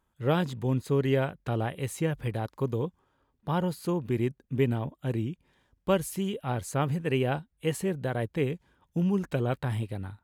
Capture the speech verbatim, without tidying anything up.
ᱨᱟᱡᱽᱵᱚᱝᱥᱚ ᱨᱮᱭᱟᱜ ᱛᱟᱞᱟ ᱮᱥᱤᱭᱟ ᱯᱷᱮᱰᱟᱛ ᱠᱚᱫᱚ ᱯᱟᱨᱚᱥᱥᱚ ᱵᱤᱨᱤᱫ, ᱵᱮᱱᱟᱣ ᱟᱹᱨᱤ, ᱯᱟᱹᱨᱥᱤ ᱟᱨ ᱥᱟᱣᱦᱮᱫ ᱨᱮᱭᱟᱜ ᱮᱥᱮᱨ ᱫᱟᱨᱟᱭᱛᱮ ᱩᱢᱩᱞ ᱛᱟᱞᱟ ᱛᱟᱦᱮᱸ ᱠᱟᱱᱟ ᱾